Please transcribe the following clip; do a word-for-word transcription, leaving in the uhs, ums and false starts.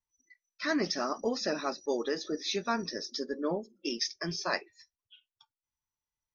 Kanata also has borders with Cervantes to the north, east and south.